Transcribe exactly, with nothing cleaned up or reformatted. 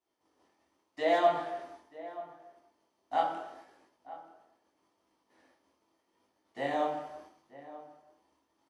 down, down, up, up, down, down,